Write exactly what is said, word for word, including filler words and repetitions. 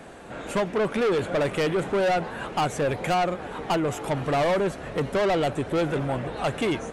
son proclives para que ellos puedan acercar a los compradores en todas las latitudes del mundo. Aquí